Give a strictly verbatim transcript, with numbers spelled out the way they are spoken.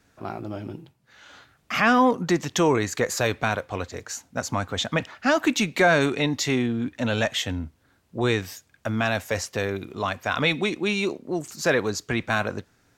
that at the moment. How did the Tories get so bad at politics? That's my question. I mean, how could you go into an election with a manifesto like that? I mean, we, we all said it was pretty bad at the